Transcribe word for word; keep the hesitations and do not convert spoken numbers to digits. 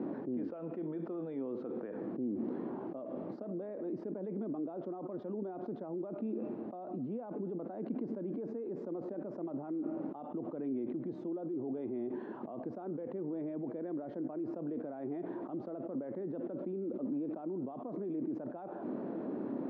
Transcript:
किसान के मित्र नहीं हो सकते। आ, सर मैं इससे पहले कि मैं बंगाल चुनाव पर चलूं, मैं आपसे चाहूंगा कि आ, ये आप मुझे बताएं कि किस तरीके से इस समस्या का समाधान आप लोग करेंगे, क्योंकि सोलह दिन हो गए हैं, आ, किसान बैठे हुए हैं, वो कह रहे हैं हम राशन पानी सब लेकर आए हैं, हम सड़क पर बैठे, जब तक तीन ये कानून वापस नहीं लेती सरकार